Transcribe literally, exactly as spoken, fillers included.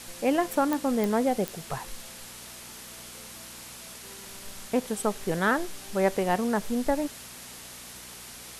en las zonas donde no haya decoupage. Esto es opcional, voy a pegar una cinta de